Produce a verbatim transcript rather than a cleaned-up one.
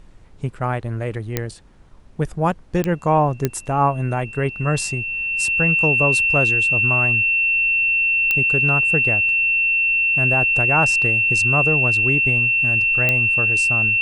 he cried in later years. With what bitter gall didst thou in thy great mercy sprinkle those pleasures of mine? He could not forget. And at Tagaste his mother was weeping and praying for her son.